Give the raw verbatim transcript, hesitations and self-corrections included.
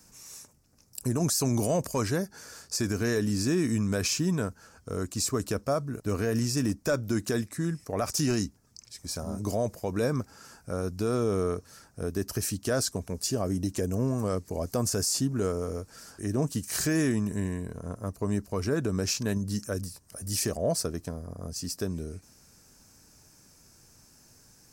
Et donc son grand projet, c'est de réaliser une machine euh, qui soit capable de réaliser les tables de calcul pour l'artillerie. Parce que c'est un grand problème euh, de euh, d'être efficace quand on tire avec des canons euh, pour atteindre sa cible. Euh. Et donc, il crée une, une, un premier projet de machine à, di- à, di- à différence avec un, un système de